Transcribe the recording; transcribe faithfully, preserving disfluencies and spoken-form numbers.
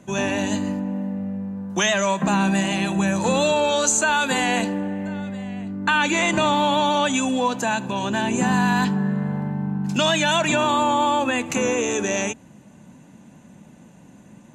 Where, where Obame, where Osame, I know you want a gonna ya, no, you're your